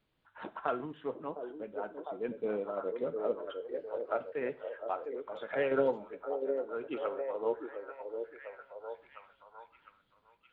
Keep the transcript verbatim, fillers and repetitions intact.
al uso, ¿no? Al presidente de la región, claro, que sería importante, al consejero, y sobre todo,